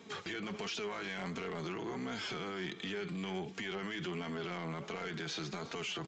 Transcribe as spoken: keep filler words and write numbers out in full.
jedno poštovanje jedan prema drugome, jednu piramidu namjeravam napraviti gdje se zna točno